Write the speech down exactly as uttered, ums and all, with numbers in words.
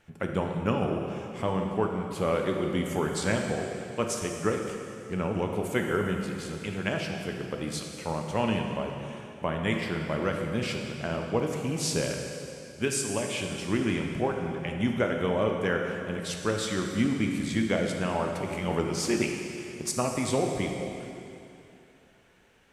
I don't know how important uh, it would be, for example, let's take Drake, you know, local figure. I mean, he's an international figure, but he's a Torontonian by, by nature and by recognition. Uh, what if he said, this election is really important and you've got to go out there and express your view because you guys now are taking over the city. It's not these old people.